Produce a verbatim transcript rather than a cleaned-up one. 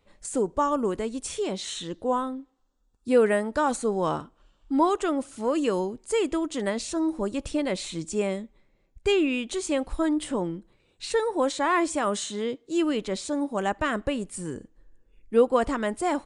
所暴露的一切时光。有人告诉我，某种蜉蝣最多只能生活一天的时间。对于这些昆虫，生活十二小时意味着生活了半辈子。如果它们再